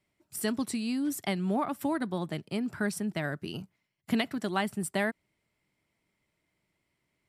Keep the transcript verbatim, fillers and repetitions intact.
Simple to use and more affordable than in-person therapy. Connect with a licensed therapist.